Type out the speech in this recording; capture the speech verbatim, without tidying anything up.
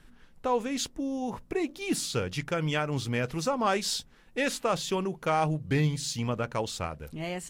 Talvez por preguiça de caminhar uns metros a mais, estaciona o carro bem em cima da calçada. É,